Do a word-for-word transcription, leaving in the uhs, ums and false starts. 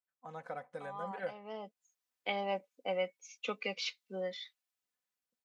Ana karakterlerinden A, biri. evet. Evet, evet, çok yakışıklıdır.